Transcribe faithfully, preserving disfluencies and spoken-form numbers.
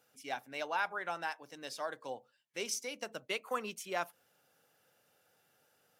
E T F. And they elaborate on that within this article. They state that the Bitcoin E T F